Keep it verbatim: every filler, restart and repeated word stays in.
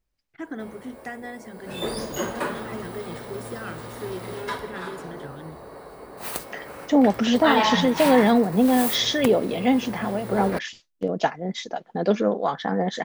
他可能不是单单想跟你，他可能还想跟你处对象，所以他就非常热情的找你。就我不知道，其实这个人我那个室友也认识他，我也不知道我室友咋认识的，可能都是网上认识，